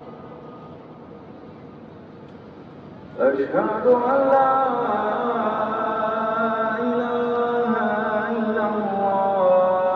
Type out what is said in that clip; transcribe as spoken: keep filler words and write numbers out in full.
أشهد أن لا